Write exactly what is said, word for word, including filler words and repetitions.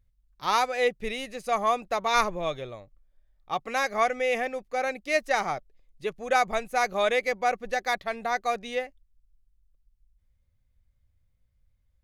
आब एहि फ्रिजसँ हम तबाह भऽ गेलहुँ। अपना घरमे एहन उपकरण के चाहत जे पूरा भनसाघरेकेँ बर्फ जकाँ ठण्ढा कऽ दिय?